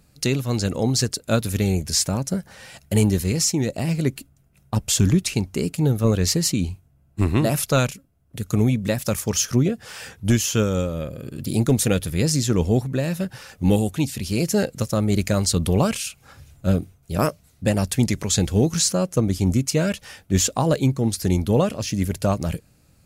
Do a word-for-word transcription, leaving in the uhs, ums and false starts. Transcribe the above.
deel van zijn omzet uit de Verenigde Staten. En in de V S zien we eigenlijk absoluut geen tekenen van recessie. Mm-hmm. Blijft daar, de economie blijft daar fors groeien. Dus uh, die inkomsten uit de V S die zullen hoog blijven. We mogen ook niet vergeten dat de Amerikaanse dollar uh, ja, bijna twintig procent hoger staat dan begin dit jaar. Dus alle inkomsten in dollar, als je die vertaalt naar